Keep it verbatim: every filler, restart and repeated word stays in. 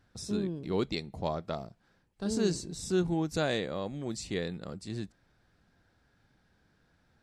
是有点夸大，嗯、但是似乎在呃目前呃，即使